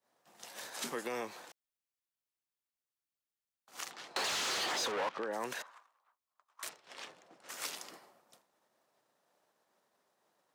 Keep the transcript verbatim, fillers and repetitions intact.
We're gonna so walk around.